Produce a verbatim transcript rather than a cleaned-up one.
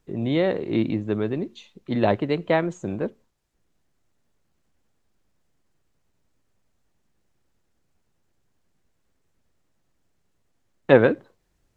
Niye e, izlemedin hiç? İlla ki denk gelmişsindir. Evet.